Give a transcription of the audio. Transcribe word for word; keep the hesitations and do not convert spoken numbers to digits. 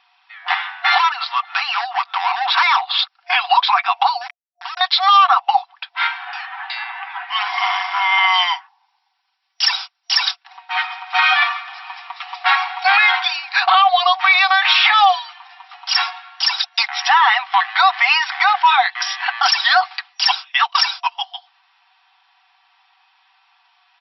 What is the deal with Darnell's house? It looks like a boat, but it's not a boat. Mickey, I want to be in a show. It's time for Goofy's Goofworks. Yuck.